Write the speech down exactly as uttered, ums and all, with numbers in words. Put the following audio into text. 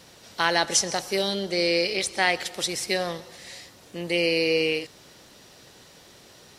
a la presentación de esta exposición de